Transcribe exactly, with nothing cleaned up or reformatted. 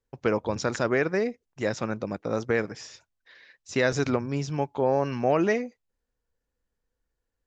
pero con salsa verde, ya son entomatadas verdes. Si haces lo mismo con mole,